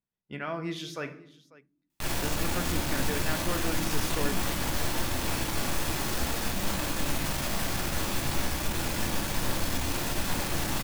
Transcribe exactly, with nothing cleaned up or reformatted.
You know, he's just like, he's just like, this is the person who's gonna do it. Now George loses his sword.